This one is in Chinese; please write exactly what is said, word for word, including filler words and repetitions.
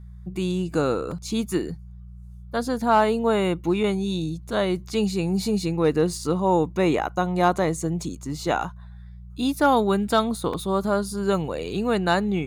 第一个妻子，但是他因为不愿意在进行性行为的时候被亚当压在身体之下，依照文章所说，他是认为因为男女